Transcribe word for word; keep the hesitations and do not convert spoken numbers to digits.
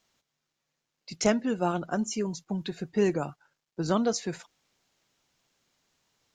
Die Tempel waren Anziehungspunkte für Pilger, besonders für Frauen.